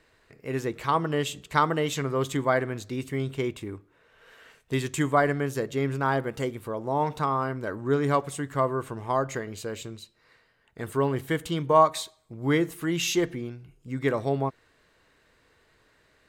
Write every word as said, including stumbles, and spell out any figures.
It is a combination combination of those two vitamins, D three and K two. These are two vitamins that James and I have been taking for a long time that really help us recover from hard training sessions. And for only fifteen bucks with free shipping, you get a whole month.